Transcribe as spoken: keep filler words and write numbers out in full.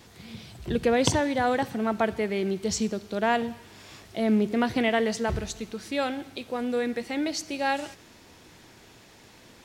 Lo que vais a oír ahora forma parte de mi tesis doctoral. Eh, mi tema general es la prostitución y cuando empecé a investigar